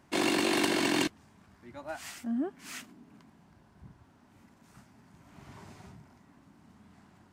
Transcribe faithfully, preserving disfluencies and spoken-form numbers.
Viko, Kak. Uh-huh.